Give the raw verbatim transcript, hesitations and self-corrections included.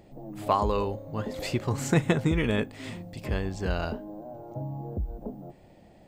follow what people say on the internet, because uh,